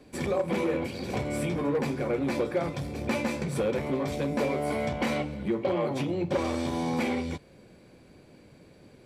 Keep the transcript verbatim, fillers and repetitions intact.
Sclavule, singurul loc în care nu-i păcat să recunoaștem toți, e o pace, un pac.